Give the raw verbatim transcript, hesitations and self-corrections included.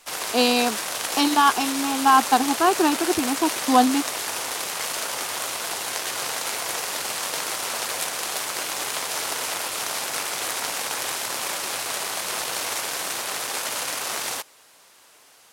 Eh, en la, en la tarjeta de crédito que tienes actualmente.